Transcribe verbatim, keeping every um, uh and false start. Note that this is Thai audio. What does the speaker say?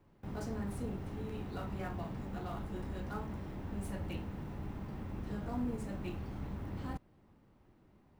เพราะฉะนั้นสิ่งที่เราพยายามบอกเธอตลอดคือเธอต้องมีสติเธอต้องมีสติถ้า